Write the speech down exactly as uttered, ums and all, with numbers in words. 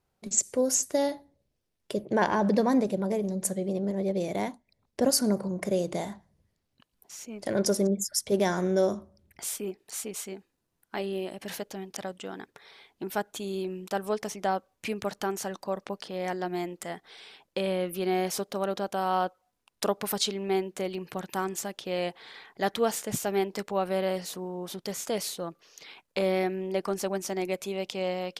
risposte che, ma a domande che magari non sapevi nemmeno di avere, però sono concrete. Sì, Cioè, non so se mi sto spiegando. sì, sì, sì, hai, hai perfettamente ragione. Infatti, mh, talvolta si dà più importanza al corpo che alla mente e viene sottovalutata troppo facilmente l'importanza che la tua stessa mente può avere su, su te stesso e mh, le conseguenze negative che,